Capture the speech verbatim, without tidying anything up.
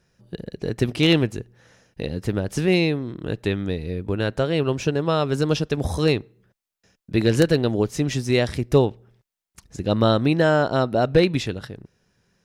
אתם מכירים את זה. אתם מעצבים, אתם בוני אתרים, לא משנה מה, וזה מה שאתם מוכרים. בגלל זה אתם גם רוצים שזה יהיה הכי טוב. זה גם המין הבייבי שלכם.